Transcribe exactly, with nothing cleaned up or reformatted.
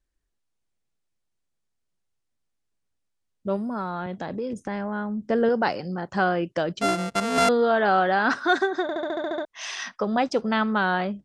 Đúng rồi, tại biết sao không, cái lứa bạn mà thời cởi truồng tắm mưa rồi đó cũng mấy chục năm rồi.